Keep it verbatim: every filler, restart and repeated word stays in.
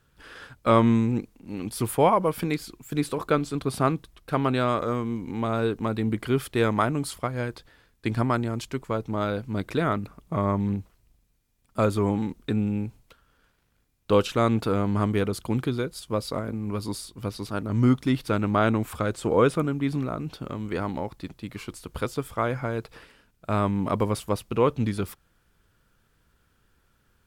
Ähm, zuvor aber finde ich es find ich's doch ganz interessant, kann man ja ähm, mal, mal den Begriff der Meinungsfreiheit, den kann man ja ein Stück weit mal, mal klären. Ähm, also in Deutschland ähm, haben wir ja das Grundgesetz, was, ein, was, es, was es einem ermöglicht, seine Meinung frei zu äußern in diesem Land. Ähm, wir haben auch die, die geschützte Pressefreiheit. Ähm, aber was, was bedeuten diese